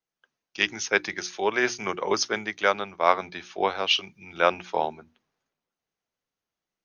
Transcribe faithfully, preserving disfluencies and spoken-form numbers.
Gegenseitiges Vorlesen und Auswendiglernen waren die vorherrschenden Lernformen.